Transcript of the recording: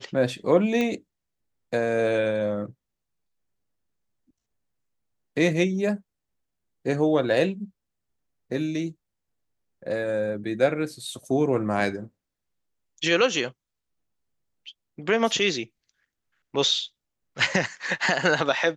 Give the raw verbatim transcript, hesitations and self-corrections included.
ماشي، قول لي. آه ايه هي ايه هو العلم اللي آه بيدرس الصخور والمعادن؟ جيولوجيا. very much easy. بص. انا بحب